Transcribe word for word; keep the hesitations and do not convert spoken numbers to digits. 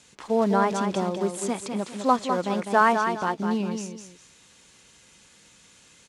Poor Nightingale was set in a flutter of anxiety by the news.